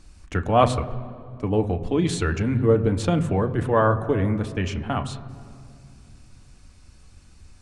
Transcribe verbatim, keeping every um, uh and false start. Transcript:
Mister Glossop, the local police surgeon who had been sent for before our quitting the station house.